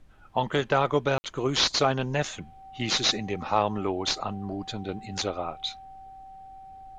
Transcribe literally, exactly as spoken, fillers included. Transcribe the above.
Onkel Dagobert grüßt seinen Neffen, hieß es in dem harmlos anmutenden Inserat.